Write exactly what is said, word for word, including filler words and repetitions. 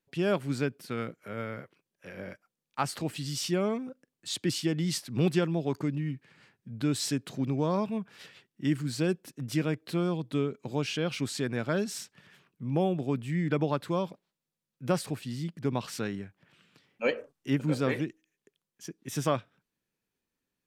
Pierre, vous êtes euh, euh, astrophysicien, spécialiste mondialement reconnu de ces trous noirs, et vous êtes directeur de recherche au C N R S, membre du laboratoire d'astrophysique de Marseille. Oui. Et vous avez... C'est, c'est ça.